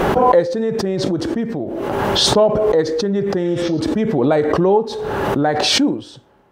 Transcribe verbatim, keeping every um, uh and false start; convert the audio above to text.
exchanging things with people. Stop exchanging things with people, like clothes, like shoes.